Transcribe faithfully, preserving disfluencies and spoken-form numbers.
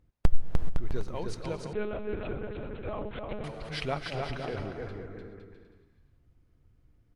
Durch das Ausklappen der Schlag, Schlag, Schlag,